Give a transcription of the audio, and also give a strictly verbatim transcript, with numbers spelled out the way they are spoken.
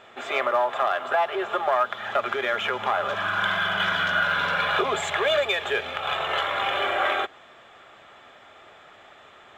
See him at all times. That is the mark of a good air show pilot. Ooh, screaming engine.